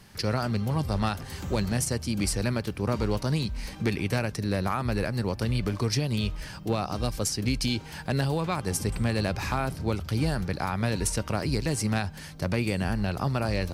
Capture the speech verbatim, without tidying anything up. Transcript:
جرائم المنظمة والماسة بسلامة التراب الوطني بالإدارة العامة للأمن الوطني بالجرجاني. وأضاف السليتي أنه وبعد استكمال الأبحاث والقيام بالأعمال الاستقرائية اللازمة تبين أن الأمر